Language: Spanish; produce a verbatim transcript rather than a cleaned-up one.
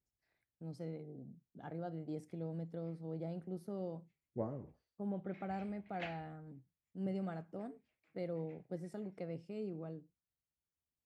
no sé, de- arriba de diez kilómetros o ya incluso Wow. como prepararme para un medio maratón, pero pues es algo que dejé igual.